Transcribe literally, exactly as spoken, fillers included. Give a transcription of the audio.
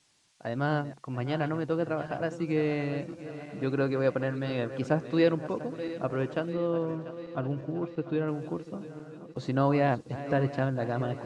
Además, con mañana no me toca trabajar, así que yo creo que voy a ponerme quizás a estudiar un poco, aprovechando algún curso, estudiar algún curso, o si no voy a estar echado en la cama